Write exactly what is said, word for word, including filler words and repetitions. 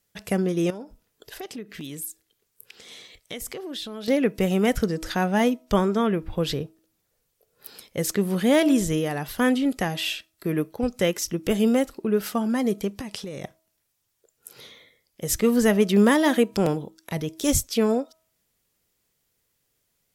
caméléon, faites le quiz. Est-ce que vous changez le périmètre de travail pendant le projet? Est-ce que vous réalisez à la fin d'une tâche que le contexte, le périmètre ou le format n'était pas clair? Est-ce que vous avez du mal à répondre à des questions